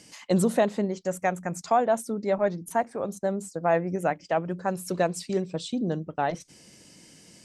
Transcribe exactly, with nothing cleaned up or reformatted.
Insofern finde ich das ganz, ganz toll, dass du dir heute die Zeit für uns nimmst, weil, wie gesagt, ich glaube, du kannst zu ganz vielen verschiedenen Bereichen